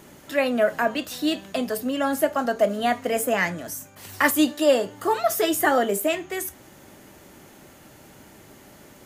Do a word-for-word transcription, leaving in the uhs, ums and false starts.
Trainer a Big Hit en dos mil once cuando tenía trece años. Así que, ¿cómo seis adolescentes